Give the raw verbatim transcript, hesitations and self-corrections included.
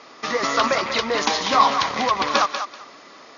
This I make you miss, y'all. Whoever felt